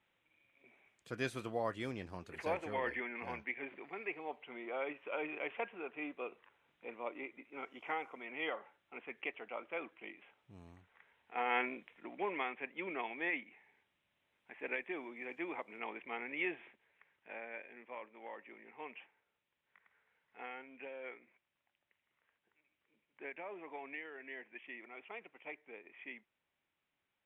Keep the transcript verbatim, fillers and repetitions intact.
So this was the Ward Union hunt? It was the Ward Union hunt, yeah. Because when they came up to me, I, I, I said to the people involved, you, you know, you can't come in here. And I said, get your dogs out, please. Mm. And one man said, you know me. I said, I do. I do happen to know this man, and he is uh, involved in the Ward Union hunt. And uh, the dogs were going nearer and nearer to the sheep, and I was trying to protect the sheep